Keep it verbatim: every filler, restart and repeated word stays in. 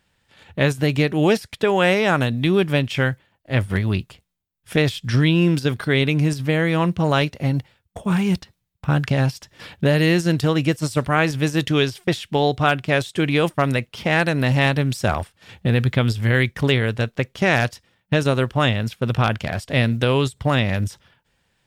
as they get whisked away on a new adventure every week. Fish dreams of creating his very own polite and quiet podcast. That is, until he gets a surprise visit to his Fishbowl podcast studio from the Cat in the Hat himself, and it becomes very clear that the cat has other plans for the podcast, and those plans